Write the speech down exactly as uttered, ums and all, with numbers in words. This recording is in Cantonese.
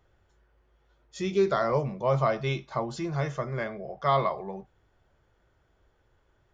司機大佬唔該快啲，頭先喺粉嶺禾家樓路